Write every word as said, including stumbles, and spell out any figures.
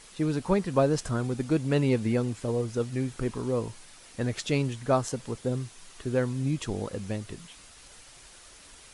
She was acquainted by this time with a good many of the young fellows of Newspaper Row, and exchanged gossip with them to their mutual advantage.